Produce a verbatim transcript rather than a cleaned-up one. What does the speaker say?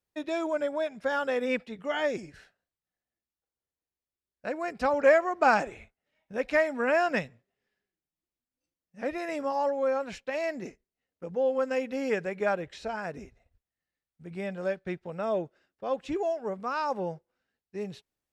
they do when they went and found that empty grave? They went and told everybody. They came running. They didn't even all the way understand it. But boy, when they did, they got excited. Began to let people know. Folks, you want revival, then